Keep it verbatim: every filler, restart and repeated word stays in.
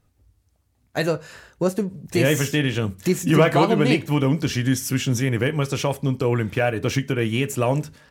Also, weißt du, das, ja, ich verstehe dich schon. Das, ich habe gerade überlegt, nicht? Wo der Unterschied ist zwischen seinen Weltmeisterschaften und der Olympiade. Da schickt er jedes Land